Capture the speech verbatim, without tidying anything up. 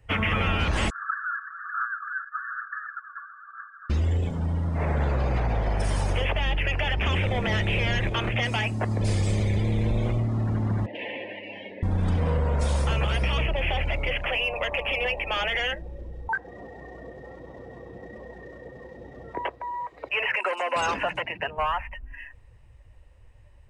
Dispatch, we've got a possible match here. On standby. Um, our possible suspect is clean. We're continuing to monitor. Units can go mobile. Suspect has been lost.